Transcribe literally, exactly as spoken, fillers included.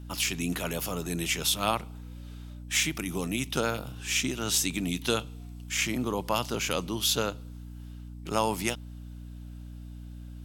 și din calea fără de necesar, și prigonită, și răstignită, și îngropată și adusă la o viață